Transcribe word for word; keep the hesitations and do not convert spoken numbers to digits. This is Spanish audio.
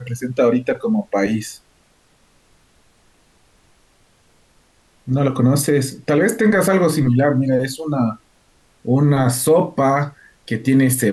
representa ahorita como país. No lo conoces. Tal vez tengas algo similar. Mira, es una, una sopa que tiene